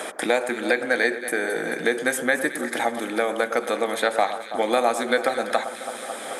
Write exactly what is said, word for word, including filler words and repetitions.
طلعت من اللجنة لقيت لقيت ناس ماتت، قلت الحمد لله والله قدر الله ما شاء فعل، والله العظيم لقيت واحدة انتحرت.